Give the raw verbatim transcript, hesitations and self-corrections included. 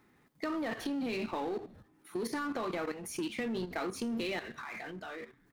今日天氣好，斧山道游泳池出面九千幾人排緊隊。